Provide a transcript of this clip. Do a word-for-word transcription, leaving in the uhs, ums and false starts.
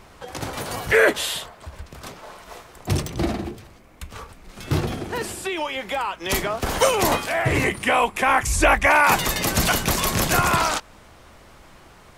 Let's see what you got, nigga. There you go, cocksucker!